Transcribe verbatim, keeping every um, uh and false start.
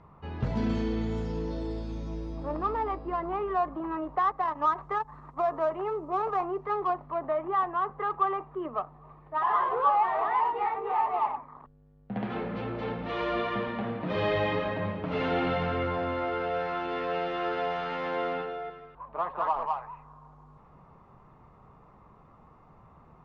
În numele pionierilor din unitatea noastră, vă dorim bun venit în gospodăria noastră colectivă. Salut, pioniere! Dragi tovarăși,